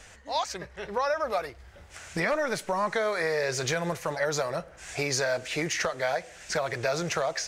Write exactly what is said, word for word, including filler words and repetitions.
Awesome. You brought everybody. The owner of this Bronco is a gentleman from Arizona. He's a huge truck guy. He's got like a dozen trucks.